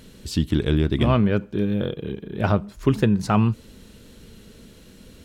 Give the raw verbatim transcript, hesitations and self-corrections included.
Ezekiel Elliott igen. Nå, jeg, øh, jeg har fuldstændig det samme